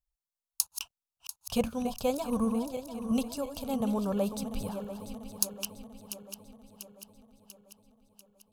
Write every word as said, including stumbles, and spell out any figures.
Kĩrurumo kĩa Nyahururu nĩkĩo kĩnene mũno Laikipia.